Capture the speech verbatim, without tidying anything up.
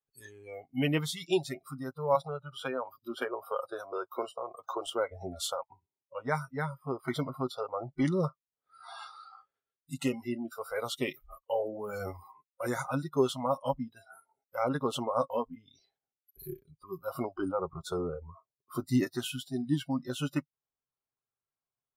Øh, men jeg vil sige en ting, fordi det var også noget af det, du sagde om, du talte om før, det her med kunstneren og kunstværket hænger sammen. Og jeg, jeg har for eksempel fået taget mange billeder igennem hele mit forfatterskab, og, øh, og jeg har aldrig gået så meget op i det. Jeg har aldrig gået så meget op i, øh, du ved, hvad for nogle billeder, der blev taget af mig. Fordi at jeg synes, det er en lille smule, jeg synes, det